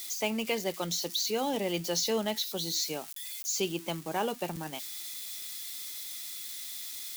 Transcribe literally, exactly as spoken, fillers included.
tècniques de concepció i realització d'una exposició, sigui temporal o permanent.